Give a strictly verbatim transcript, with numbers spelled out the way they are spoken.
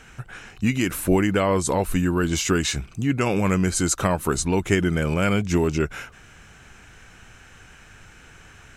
You get forty dollars off of your registration. You don't want to miss this conference located in Atlanta, Georgia.